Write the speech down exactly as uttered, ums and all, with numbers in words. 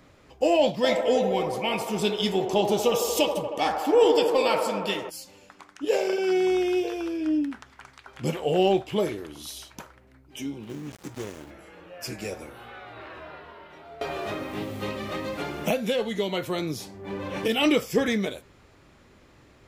All great old ones, monsters, and evil cultists are sucked back through the collapsing gates. Yay! But all players do lose the game together. And there we go, my friends. In under thirty minutes.